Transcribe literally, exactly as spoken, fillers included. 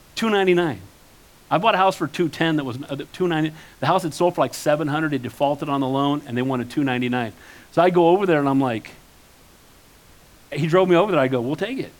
two ninety-nine. I bought a house for two ten that was uh, two ninety. The house had sold for like seven hundred. It defaulted on the loan, and they wanted two ninety-nine. So I go over there, and I'm like, he drove me over there. I go, we'll take it.